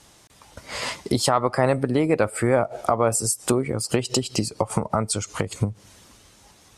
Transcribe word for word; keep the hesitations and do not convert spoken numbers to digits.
Ich habe keine Belege dafür, aber es ist durchaus richtig, dies offen anzusprechen.